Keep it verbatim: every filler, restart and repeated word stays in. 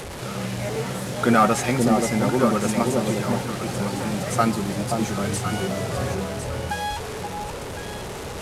Genau, das hängt genau, so ein bisschen darüber, aber das macht es natürlich auch interessant, so diesen Zwiespalt.